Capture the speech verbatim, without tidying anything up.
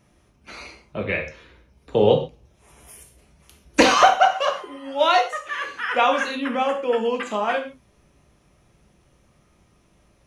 Okay, pull. What? That was in your mouth the whole time?